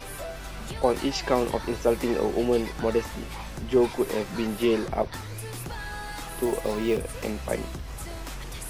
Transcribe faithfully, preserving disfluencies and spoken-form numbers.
On each count of insulting a woman's modesty, Joe could have been jailed up to a year and fined.